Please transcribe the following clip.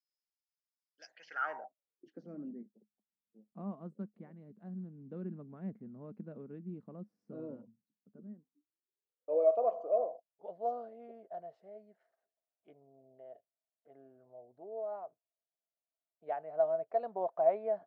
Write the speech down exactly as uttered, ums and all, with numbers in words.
لأ كأس العالم، مش كأس العالم للأندية. آه، قصدك يعني هيتأهل من دوري المجموعات، لإن هو كده already خلاص آه. تمام. هو يعتبر في آه. والله أنا شايف إن الموضوع يعني لو هنتكلم بواقعية